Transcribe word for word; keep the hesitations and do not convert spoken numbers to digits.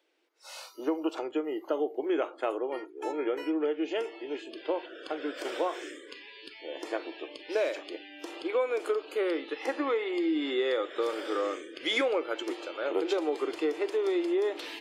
이 정도 장점이 있다고 봅니다. 자, 그러면 오늘 연주를 해주신 민우 씨부터 한 줄 춤과 네, 작곡도. 네. 예. 이거는 그렇게 이제 헤드웨이의 어떤 그런 위용을 가지고 있잖아요. 그렇죠. 근데 뭐 그렇게 헤드웨이의